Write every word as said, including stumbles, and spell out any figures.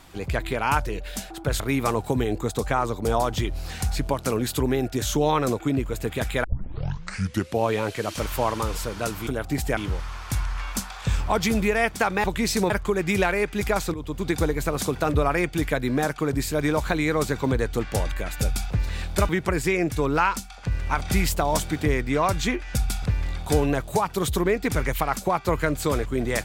Le chiacchierate spesso arrivano, come in questo caso, come oggi, si portano gli strumenti e suonano, quindi queste chiacchierate e poi anche la performance dal vivo, gli artisti a vivo. Oggi in diretta, pochissimo mercoledì la replica. Saluto tutti quelli che stanno ascoltando la replica di mercoledì sera di Local Heroes e come detto il podcast. Tra vi presento la artista ospite di oggi con quattro strumenti, perché farà quattro canzoni, quindi è